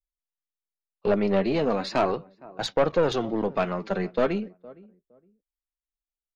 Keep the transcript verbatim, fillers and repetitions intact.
La mineria de la sal es porta desenvolupant al territori